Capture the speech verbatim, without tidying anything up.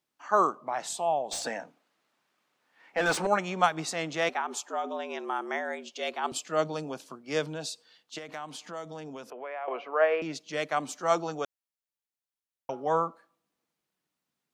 hurt by Saul's sin. And this morning you might be saying, Jake, I'm struggling in my marriage. Jake, I'm struggling with forgiveness. Jake, I'm struggling with the way I was raised. Jake, I'm struggling with work.